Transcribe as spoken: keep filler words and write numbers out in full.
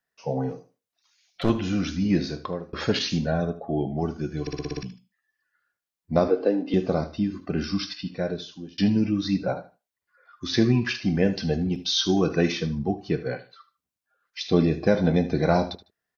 com ele. Todos os dias acordo fascinada com o amor de Deus por mim. Nada tenho de atrativo para justificar a sua generosidade. O seu investimento na minha pessoa deixa-me boquiaberto. Estou-lhe eternamente grato